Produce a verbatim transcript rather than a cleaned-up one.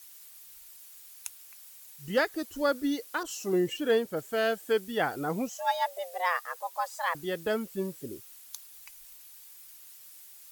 Dua ketewa bi asono nhwiren fefeefe bi a na ho so ya bibra akokosra de dam finfini.